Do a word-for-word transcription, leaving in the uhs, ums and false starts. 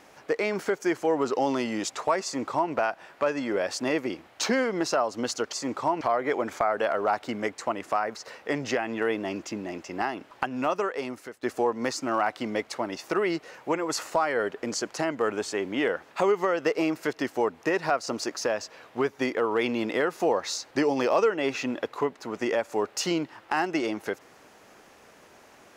The AIM fifty-four was only used twice in combat by the U S Navy. Two missiles missed their target when fired at Iraqi MiG twenty-fives in January nineteen ninety-nine. Another AIM fifty-four missed an Iraqi MiG twenty-three when it was fired in September the same year. However, the AIM fifty-four did have some success with the Iranian Air Force, the only other nation equipped with the F fourteen and the AIM fifty-four.